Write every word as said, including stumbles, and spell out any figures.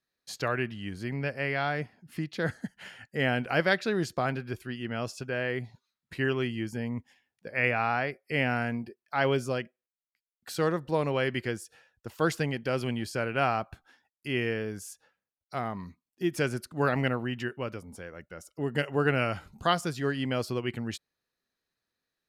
started using the A I feature. And I've actually responded to three emails today purely using the A I. And I was like sort of blown away because the first thing it does when you set it up is um, it says it's where I'm going to read your, well, it doesn't say it like this. We're going we're going to process your email so that we can respond